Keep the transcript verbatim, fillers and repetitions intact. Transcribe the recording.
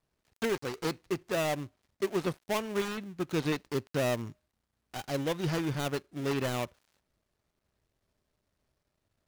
seriously, it it um it was a fun read because it it um I love how you have it laid out.